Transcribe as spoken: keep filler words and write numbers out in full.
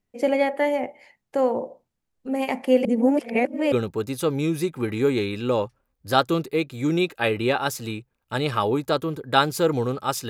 चला जाता है तो मैं अकेले घूम हुए गणपतीचो म्युझिक व्हिडिओ येयिल्लो जातूंत एक युनिक आयडिया आसली आनी हांवूय तातूंत डान्सर म्हणून आसलें